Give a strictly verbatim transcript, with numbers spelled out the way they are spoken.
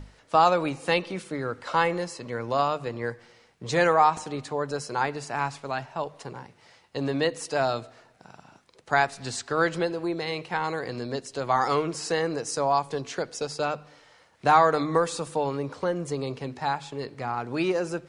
Father, we thank you for your kindness and your love and your generosity towards us, and I just ask for thy help tonight. In the midst of uh, perhaps discouragement that we may encounter, in the midst of our own sin that so often trips us up, thou art a merciful and cleansing and compassionate God. We as a